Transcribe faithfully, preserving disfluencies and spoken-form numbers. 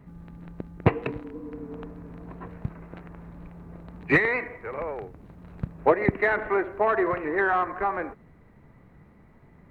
Gene? Hello. Why do you cancel this party when you hear I'm coming?